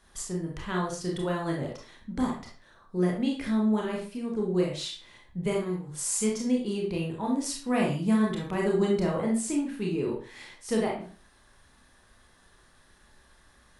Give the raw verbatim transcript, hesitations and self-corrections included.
in the palace to dwell in it, but let me come when I feel the wish. Then I will sit in the evening on the spray yonder by the window and sing for you, so that